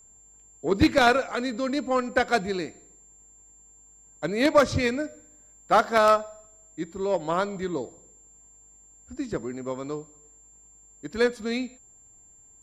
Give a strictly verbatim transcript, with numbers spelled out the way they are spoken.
अधिकार आनी दोनीपण ताका दिलें आनी हे भाशेन ताका इतलो मान दिलो. तिच्या भयणी बाबांनो, इतलेंच न्हय,